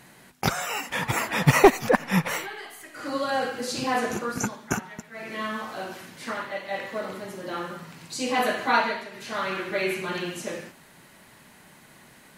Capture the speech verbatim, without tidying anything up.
That Sakula, she has a personal project right now of trying at, at Portland Twins Madonna. She has a project of trying to raise money to